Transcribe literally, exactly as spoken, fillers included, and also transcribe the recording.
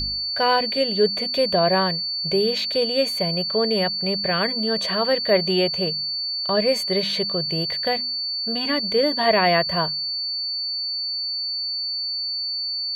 कारगिल युद्ध के दौरान देश के लिए सैनिकों ने अपने प्राण न्योछावर कर दिए थे और इस दृश्य को देखकर मेरा दिल भर आया था।